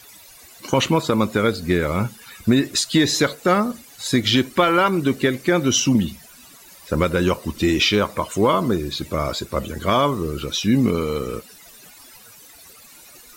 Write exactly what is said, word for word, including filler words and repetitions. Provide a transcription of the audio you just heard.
Franchement, ça m'intéresse guère. Hein. Mais ce qui est certain, c'est que j'ai pas l'âme de quelqu'un de soumis. Ça m'a d'ailleurs coûté cher parfois, mais c'est pas, c'est pas bien grave, j'assume. Euh...